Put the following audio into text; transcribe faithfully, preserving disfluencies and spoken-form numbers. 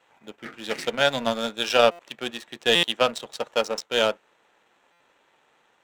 depuis plusieurs semaines. On en a déjà un petit peu discuté avec Ivan sur certains aspects